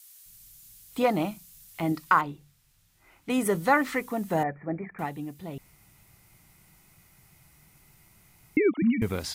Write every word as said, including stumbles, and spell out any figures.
Tiene and hay. These are very frequent verbs when describing a place. Universe.